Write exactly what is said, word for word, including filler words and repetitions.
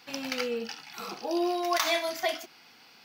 Oh, and it looks like